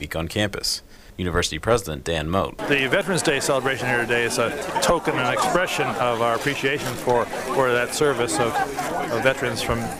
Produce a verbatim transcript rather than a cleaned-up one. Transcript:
week on campus. University President Dan Moat. The Veterans Day celebration here today is a token and expression of our appreciation for, for that service of, of veterans from